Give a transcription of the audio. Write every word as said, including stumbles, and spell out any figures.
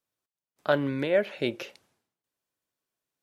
An maorthig